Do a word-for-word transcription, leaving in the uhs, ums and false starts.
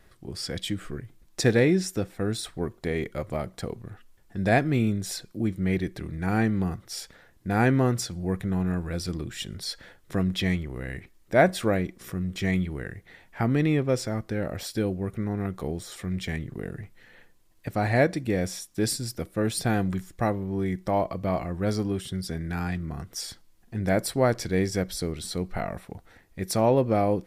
will set you free. Today's the first workday of October, and that means we've made it through nine months. Nine months of working on our resolutions from January. That's right, from January. How many of us out there are still working on our goals from January? If I had to guess, this is the first time we've probably thought about our resolutions in nine months. And that's why today's episode is so powerful. It's all about